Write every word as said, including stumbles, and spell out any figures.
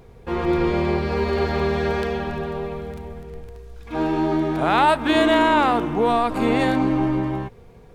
I've been out walking